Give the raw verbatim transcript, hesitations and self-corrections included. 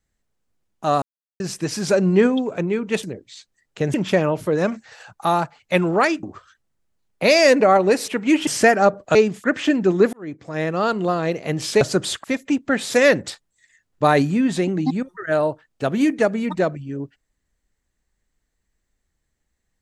Uh, this, this is a new a new listeners can channel for them, uh, and right. And our distribution set up a subscription delivery plan online and save fifty percent by using the U R L w w w